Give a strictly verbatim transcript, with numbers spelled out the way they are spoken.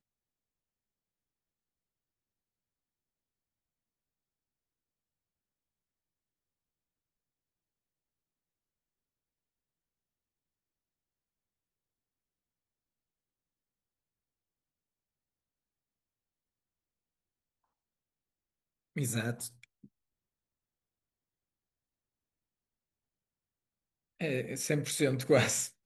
Exato. É, é cem por cento quase.